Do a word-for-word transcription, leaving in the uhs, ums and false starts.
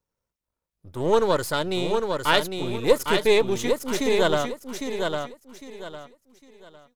दोन वर्सांनी आयज पयलेच खेपे बशीक उशीर जाला.